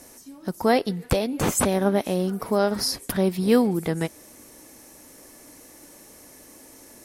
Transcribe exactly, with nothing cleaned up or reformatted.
A quei intent serva era in cuors previu da mediaziun.